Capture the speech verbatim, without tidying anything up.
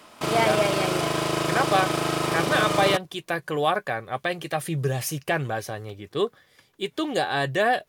Iya Ya. iya iya iya. Kenapa? Karena apa yang kita keluarkan, apa yang kita vibrasikan bahasanya gitu, itu nggak ada